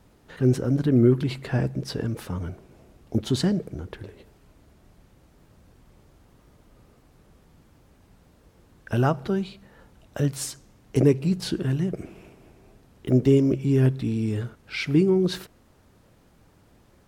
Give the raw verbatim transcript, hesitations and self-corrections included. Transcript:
ganz andere Möglichkeiten zu empfangen und zu senden natürlich. Erlaubt euch, als Energie zu erleben, indem ihr die Schwingungs